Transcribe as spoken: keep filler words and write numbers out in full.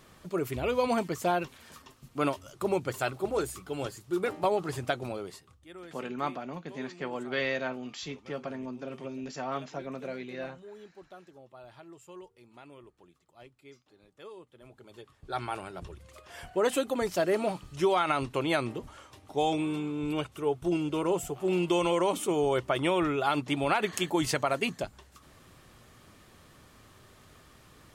Por el final hoy vamos a empezar, bueno, ¿cómo empezar? ¿Cómo decir? ¿Cómo decir? Primero vamos a presentar como debe ser. Quiero decir por el mapa, ¿no? Que tienes que volver a algún sitio para encontrar por donde se avanza con otra habilidad. Es muy importante como para dejarlo solo en manos de los políticos. Hay que tener, todos tenemos que meter las manos en la política. Por eso hoy comenzaremos Joan Antoniando con nuestro pundoroso, pundonoroso español antimonárquico y separatista.